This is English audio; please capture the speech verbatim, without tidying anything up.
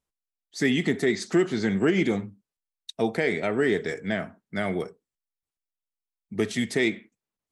See, you can take scriptures and read them. Okay, I read that. Now, now what? But you take